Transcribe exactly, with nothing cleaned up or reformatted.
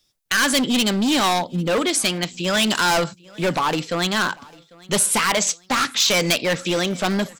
as I'm eating a meal, noticing the feeling of your body filling up, the satisfaction that you're feeling from the